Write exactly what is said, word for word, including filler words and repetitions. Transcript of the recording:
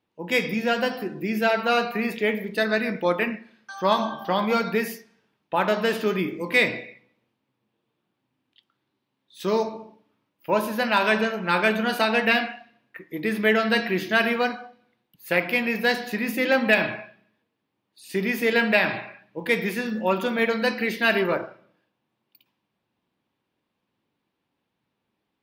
Okay, these are the th these are the three states which are very important from from your this part of the story. Okay, so first is the Nagarjuna, Nagarjuna Sagar Dam. It is made on the Krishna River. Second is the Srisailam Dam. Srisailam Dam. Okay, this is also made on the Krishna River.